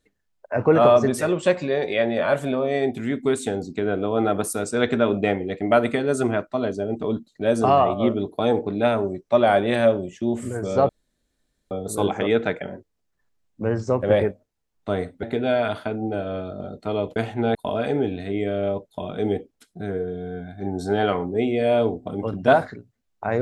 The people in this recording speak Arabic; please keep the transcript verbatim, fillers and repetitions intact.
كل اه التفاصيل دي. بيسأله بشكل يعني عارف اللي هو ايه انترفيو كويستشنز كده، اللي هو انا بس اسئله كده قدامي، لكن بعد كده لازم هيطلع زي ما انت قلت، لازم اه هيجيب القائمه كلها ويطلع عليها ويشوف بالظبط. آه، بالظبط. صلاحيتها كمان. بالظبط تمام. كده. طيب كده اخدنا ثلاث، احنا قوائم اللي هي قائمه آه، الميزانيه العموميه وقائمه الدخل. والدخل.